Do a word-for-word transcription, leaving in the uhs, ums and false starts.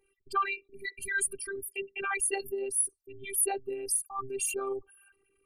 Johnny, here, here's the truth, and, and I said this, and you said this on this show.